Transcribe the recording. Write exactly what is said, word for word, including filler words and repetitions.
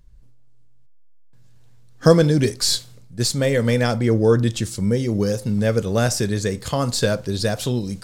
Hermeneutics. This may or may not be a word that you're familiar with. Nevertheless, it is a concept that is absolutely